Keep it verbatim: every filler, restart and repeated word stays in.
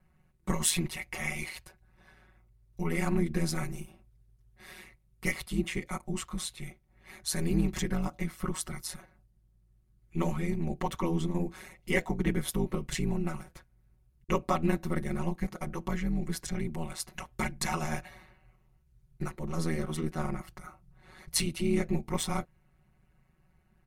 Prosím tě, Kejcht. Uliam jde za ní. Ke chtíči a úzkosti se nyní přidala i frustrace. Nohy mu podklouznou, jako kdyby vstoupil přímo na led. Dopadne tvrdě na loket a do paže mu vystřelí bolest. Do prdele! Na podlaze je rozlitá nafta. Cítí, jak mu prosák...